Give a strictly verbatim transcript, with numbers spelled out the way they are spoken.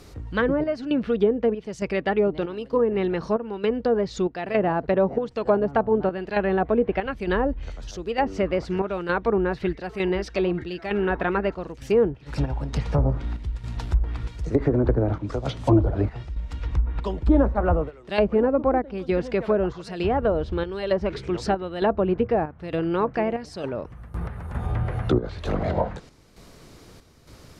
Manuel es un influyente vicesecretario autonómico en el mejor momento de su carrera, pero justo cuando está a punto de entrar en la política nacional, su vida se desmorona por unas filtraciones que le implican una trama de corrupción. Que me lo cuentes todo. ¿Te dije que no te quedaras con pruebas o no te lo dije? ¿Con quién has hablado de lo... Traicionado por aquellos que fueron sus aliados, Manuel es expulsado de la política, pero no caerá solo. Tú hubieras hecho lo mismo.